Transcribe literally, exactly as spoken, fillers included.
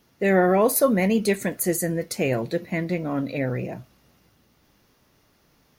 There are also many differences in the tail depending on area.